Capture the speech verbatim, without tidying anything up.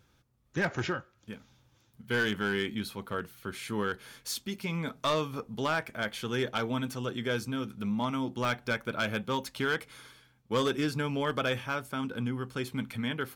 Yeah, for sure. Yeah. Very, very useful card for sure. Speaking of black, actually, I wanted to let you guys know that the mono black deck that I had built, Kirik, well, it is no more, but I have found a new replacement commander